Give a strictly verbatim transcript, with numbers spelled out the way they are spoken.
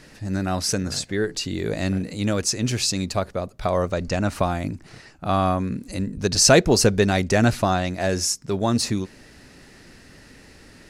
and then I'll send the right. Spirit to you. And, right. you know, it's interesting. You talk about the power of identifying. Um, and the disciples have been identifying as the ones who